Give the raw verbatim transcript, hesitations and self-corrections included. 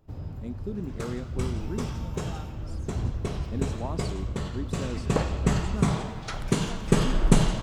including the area where Reep lives. In his lawsuit, Reep says,